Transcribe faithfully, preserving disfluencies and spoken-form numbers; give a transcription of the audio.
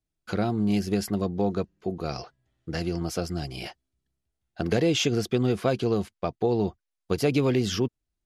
Храм неизвестного бога пугал, давил на сознание. От горящих за спиной факелов по полу вытягивались жуткие